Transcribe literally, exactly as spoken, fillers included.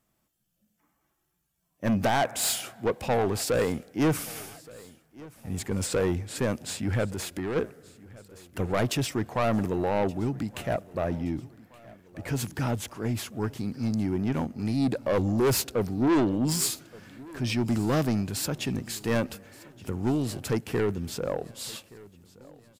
And that's what Paul is saying. If, and he's going to say, since you have the Spirit, the righteous requirement of the law will be kept by you because of God's grace working in you. And you don't need a list of rules because you'll be loving to such an extent the rules will take care of themselves.